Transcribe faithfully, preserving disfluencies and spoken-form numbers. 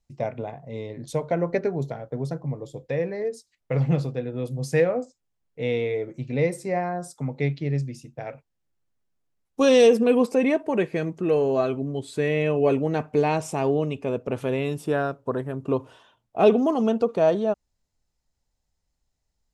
visitar la, el Zócalo. ¿Qué te gusta? ¿Te gustan como los hoteles? Perdón, los hoteles, los museos, eh, iglesias, ¿cómo qué quieres visitar? Pues me gustaría, por ejemplo, algún museo o alguna plaza única de preferencia, por ejemplo, algún monumento que haya